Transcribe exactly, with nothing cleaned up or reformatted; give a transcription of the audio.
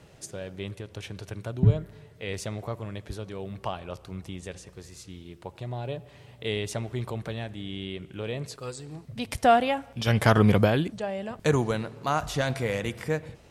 Questo è ventottocentotrentadue e siamo qua con un episodio, un pilot, un teaser se così si può chiamare, e siamo qui in compagnia di Lorenzo, Cosimo, Vittoria, Giancarlo Mirabelli, Gioelo e Ruben, ma c'è anche Eric.